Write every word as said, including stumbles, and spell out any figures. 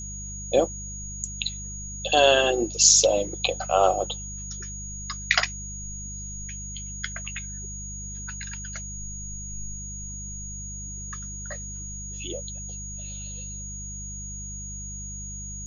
Yep. And the same we can add